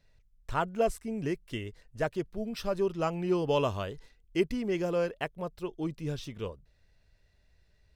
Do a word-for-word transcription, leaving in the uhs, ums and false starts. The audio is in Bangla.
থাডলাস্কিং লেককে, যাকে পুং সাজর নাংলিও বলা হয়, এটিই মেঘালয়ের একমাত্র ঐতিহাসিক হ্রদ।